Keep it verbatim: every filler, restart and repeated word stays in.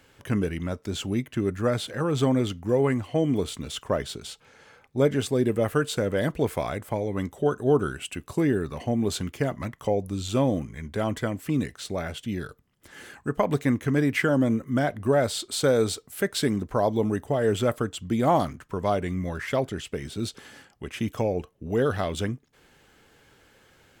committee met this week to address Arizona's growing homelessness crisis. Legislative efforts have amplified following court orders to clear the homeless encampment called The Zone in downtown Phoenix last year. Republican Committee Chairman Matt Gress says fixing the problem requires efforts beyond providing more shelter spaces, which he called warehousing.